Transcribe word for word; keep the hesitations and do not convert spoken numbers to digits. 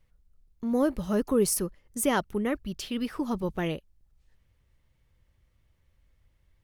মই ভয় কৰিছোঁ যে আপোনাৰ পিঠিৰ বিষো হ'ব পাৰে।